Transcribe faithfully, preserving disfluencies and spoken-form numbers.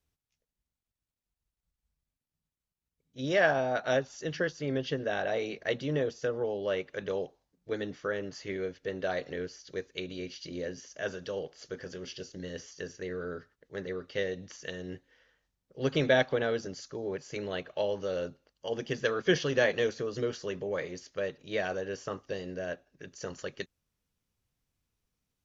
Yeah, uh, it's interesting you mentioned that. I I do know several like adult women friends who have been diagnosed with A D H D as as adults because it was just missed as they were when they were kids. And looking back when I was in school, it seemed like all the all the kids that were officially diagnosed, it was mostly boys. But yeah, that is something that it sounds like it.